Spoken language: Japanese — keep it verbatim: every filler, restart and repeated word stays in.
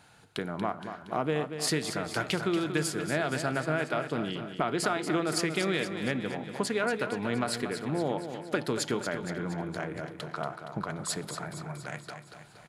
っていうのは、まあ、安倍政治からの脱却ですよね。安倍さん亡くなられた後に、まあ、安倍さんいろんな政権運営の面でも功績あられたと思いますけれども、やっぱり統一教会をめぐる問題であるとか、今回の生徒会の問題と。